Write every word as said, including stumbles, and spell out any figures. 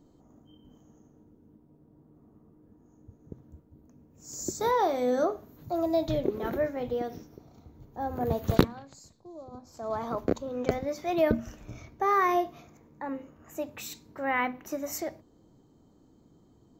So, I'm going to do another video um, when I get out of school. So, I hope you enjoy this video. Bye. Um, subscribe to the